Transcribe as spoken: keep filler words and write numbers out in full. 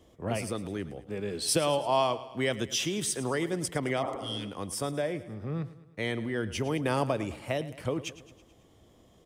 Right. This is unbelievable. It is. So uh, we have the Chiefs and Ravens coming up on, on Sunday. Mm-hmm. And we are joined now by the head coach